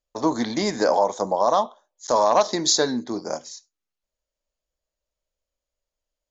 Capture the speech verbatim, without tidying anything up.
d ugellid ɣer tmeɣra teɣra timsal n tudert.